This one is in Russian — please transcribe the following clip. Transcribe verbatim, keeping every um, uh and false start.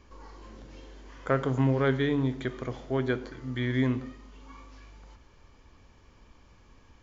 как в муравейнике проходят бирин